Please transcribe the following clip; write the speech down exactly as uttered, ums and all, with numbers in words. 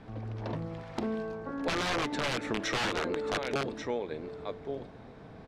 When I retired from trawling, I bought trawling, I bought